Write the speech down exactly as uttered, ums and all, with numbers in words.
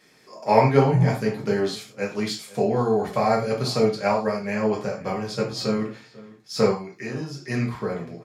ongoing. I think there's at least four or five episodes out right now with that bonus episode. So it is incredible.